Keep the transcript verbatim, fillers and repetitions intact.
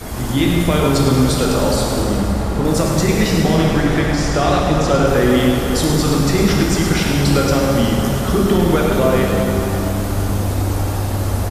Jeden Fall unsere Newsletter auszuprobieren. Von unserem täglichen Morning Briefing Startup Insider Daily zu unseren themenspezifischen Newslettern wie Krypto und Web drei,